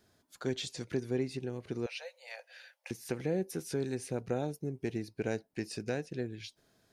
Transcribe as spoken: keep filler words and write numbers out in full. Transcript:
В качестве предварительного предложения представляется целесообразным переизбирать Председателя лишь